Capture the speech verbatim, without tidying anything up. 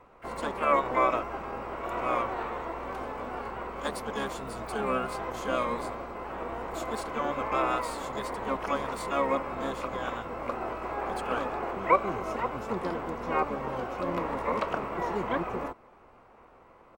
take her on a lot of um, expeditions and tours and shows. She gets to go on the bus. She gets to go play in the snow up in Michigan. And it's great. Has Atkinson done a good job of uh, training her boat? Is she a